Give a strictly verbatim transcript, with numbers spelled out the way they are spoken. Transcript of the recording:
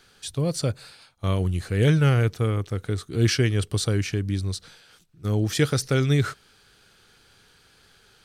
ситуация, а у них реально это такое решение, спасающее бизнес. У всех остальных